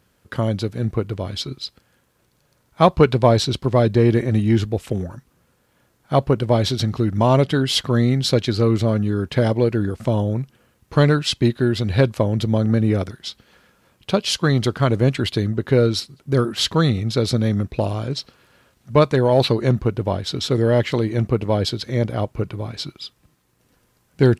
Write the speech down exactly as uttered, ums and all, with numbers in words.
kinds of input devices. Output devices provide data in a usable form. Output devices include monitors, screens such as those on your tablet or your phone, printers, speakers, and headphones, among many others. Touch screens are kind of interesting because they're screens, as the name implies, but they're also input devices, so they're actually input devices and output devices. There are